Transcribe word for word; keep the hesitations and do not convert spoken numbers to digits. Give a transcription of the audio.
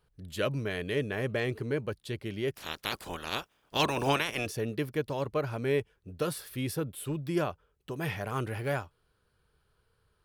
जब मैंने नए बैंक में बच्चे के लिए खाता खोला और उन्होंने इन्सेंटिव के तौर पर हमें दस फीसद सूद दिया तो मैं हैरान रह गया।